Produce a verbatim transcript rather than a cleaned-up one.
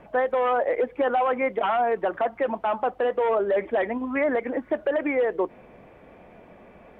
पहले तो इसके अलावा ये जहाँ जलखट के मुकाम पर पहले तो लैंडस्लाइडिंग हुई है, लेकिन इससे पहले भी ये दो